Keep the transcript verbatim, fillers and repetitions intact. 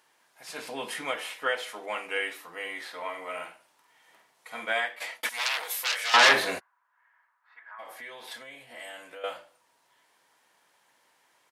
That's just a little too much stress for one day for me, so I'm going to come back tomorrow with fresh eyes and see how it feels to me, and uh,